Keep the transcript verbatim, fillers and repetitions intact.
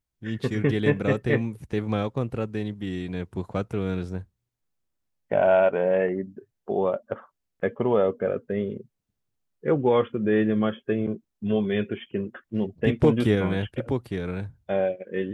Mentira, o Jaylen Brown tem- teve o maior contrato da N B A, né? Por quatro anos, né? Cara, é, e, porra, é, é cruel, cara. Tem, eu gosto dele, mas tem momentos que não tem Pipoqueiro, né? condições, cara. Pipoqueiro, né?